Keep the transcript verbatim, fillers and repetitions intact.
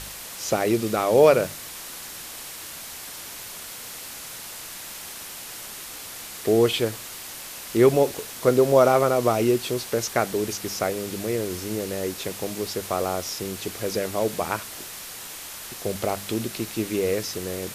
saído da hora, poxa, eu, quando eu morava na Bahia tinha uns pescadores que saíam de manhãzinha, né? Aí tinha como você falar assim, tipo, reservar o barco e comprar tudo que, que viesse, né?